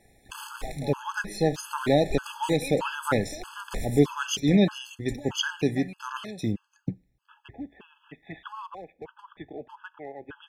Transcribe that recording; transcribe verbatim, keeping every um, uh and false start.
Доводиться вставляти еф ес, аби іноді відпочити від тінь.